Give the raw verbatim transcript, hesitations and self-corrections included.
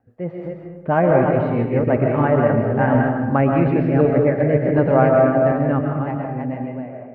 This thyroid issue is like an island, and my uterus is over here, and it's another island, and they're not connected in any way.